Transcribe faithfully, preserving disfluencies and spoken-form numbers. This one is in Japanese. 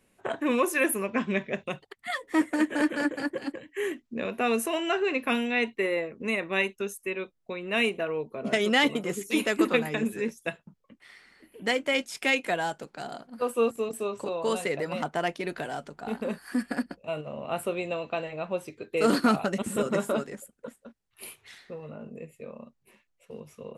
面白い、その考え方。でも多分そんな風に考えてね、バイトしてる子いないだろうから、いや、いないです。聞いたことないです。だいたい近いからとか、そうそうそうそう、高校生でも働けるからとか、ね、あの遊びのお金が欲しくてとか。そうですそうですそうです。そうなんですよ。そうそう。